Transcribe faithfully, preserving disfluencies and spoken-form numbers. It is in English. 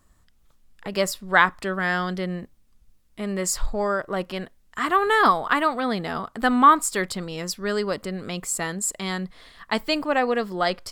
I guess, wrapped around in in this horror, like in, I don't know. I don't really know. The monster to me is really what didn't make sense. And I think what I would have liked